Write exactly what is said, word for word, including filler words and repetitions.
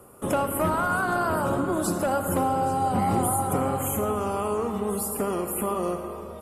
Mustafa, Mustafa, Mustafa, Mustafa.